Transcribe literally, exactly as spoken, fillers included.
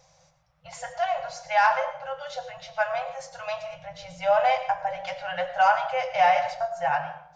Il settore industriale produce principalmente strumenti di precisione, apparecchiature elettroniche e aerospaziali.